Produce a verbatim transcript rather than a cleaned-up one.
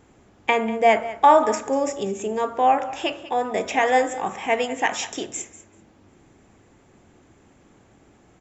and that all the schools in Singapore take on the challenge of having such kids.